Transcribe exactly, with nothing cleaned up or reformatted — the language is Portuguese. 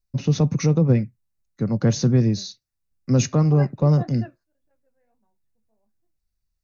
uma pessoa só porque joga bem, que eu não quero saber disso. Mas quando, Como é que tu quando, sabes se hum, a pessoa joga bem ou mal? Desculpa lá.